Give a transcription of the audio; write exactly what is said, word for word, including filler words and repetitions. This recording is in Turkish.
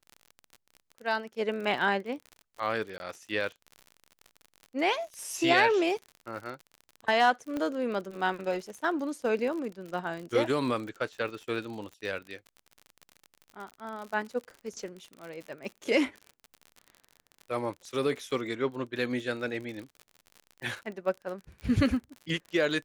Kur'an-ı Kerim meali. Hayır ya, siyer. Ne? Siyer, siyer mi? Hı hı. Hayatımda duymadım ben böyle bir şey. Sen bunu söylüyor muydun daha önce? Söylüyorum, ben birkaç yerde söyledim bunu siyer diye. Aa, ben çok kaçırmışım orayı demek ki. Tamam, sıradaki soru geliyor. Bunu bilemeyeceğinden eminim. Hadi bakalım. İlk yerli